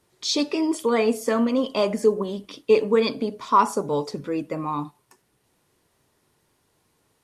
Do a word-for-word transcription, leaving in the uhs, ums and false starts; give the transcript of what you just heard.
Chickens lay so many eggs a week, it wouldn't be possible to breed them all.